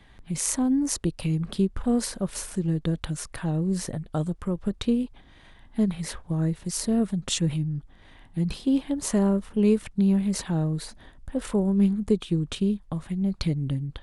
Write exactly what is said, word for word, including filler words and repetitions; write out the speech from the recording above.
His sons became keepers of Philodotus' cows and other property, and his wife a servant to him, and he himself lived near his house, performing the duty of an attendant.